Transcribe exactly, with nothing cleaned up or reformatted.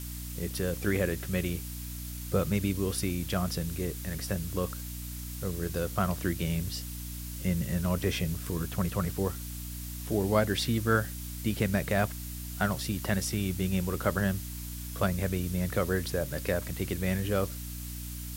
it's a three-headed committee. But maybe we'll see Johnson get an extended look over the final three games in an audition for twenty twenty-four. For wide receiver, D K Metcalf, I don't see Tennessee being able to cover him, playing heavy man coverage that Metcalf can take advantage of.